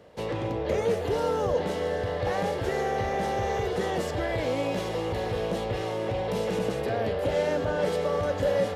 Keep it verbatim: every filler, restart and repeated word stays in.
Equal and indiscreet. Don't care much for